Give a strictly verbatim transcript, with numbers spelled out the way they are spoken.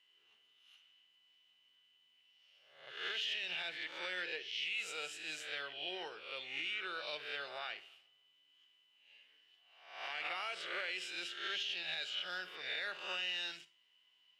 Christians have declared that Jesus is their Lord, the leader of their life. By God's grace, this Christian has turned from their plans